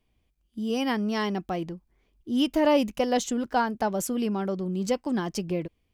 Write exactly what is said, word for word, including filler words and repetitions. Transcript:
ಏನ್ ಅನ್ಯಾಯನಪ ಇದು! ಈ ಥರ ಇದ್ಕೆಲ್ಲ ಶುಲ್ಕ ಅಂತ ವಸೂಲಿ ಮಾಡೋದು ನಿಜಕ್ಕೂ ನಾಚಿಕ್ಗೇಡು.